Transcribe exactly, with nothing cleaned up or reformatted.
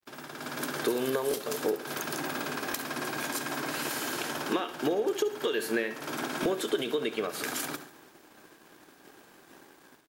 どんなもんかこう、まあもうちょっとですね、もうちょっと煮込んでいきます。